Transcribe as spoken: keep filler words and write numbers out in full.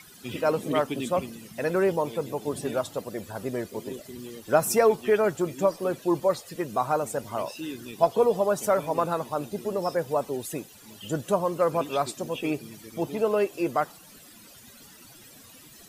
ঠিক আলোচনাৰ পিছত এনেদৰেই মন্তব্য কৰিছিল ৰাষ্ট্ৰপতি ভ্লাদিমিৰ পুটিন। ৰাছিয়া ইউক্ৰেইনৰ যুদ্ধক লৈ পূৰ্বৰ স্থিতিত বাহাল আছে ভাৰত। সকলো সমস্যাৰ সমাধান শান্তিপূৰ্ণভাৱে হোৱাটো উচিত। যুদ্ধ সন্দৰ্ভত ৰাষ্ট্ৰপতি পুটিনলৈ এই বাৰ্তা